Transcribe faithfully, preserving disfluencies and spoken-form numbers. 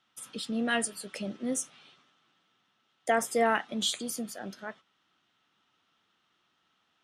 Ich nehme also zur Kenntnis, dass der Entschließungsantrag